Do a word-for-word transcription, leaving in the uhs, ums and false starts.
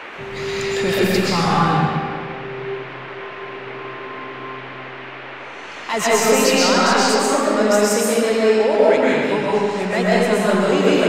Perfect decline. As you'll see tonight, it's not the most singularly boring people who make us unbelievably